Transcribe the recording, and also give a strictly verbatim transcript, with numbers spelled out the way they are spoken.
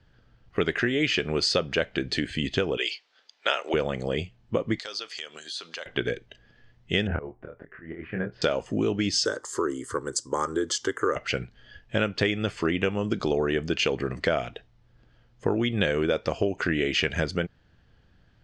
For the creation was subjected to futility, not willingly, but because of him who subjected it, in hope that the creation itself will be set free from its bondage to corruption, and obtain the freedom of the glory of the children of God. For we know that the whole creation has been